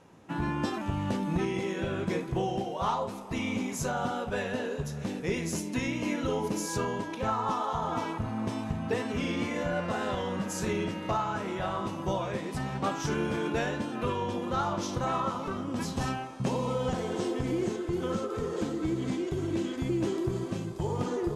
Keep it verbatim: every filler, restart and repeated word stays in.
Nirgendwo auf dieser Welt ist die Luft so klar, denn hier bei uns in Bayern Voit am schönen Donaustrand.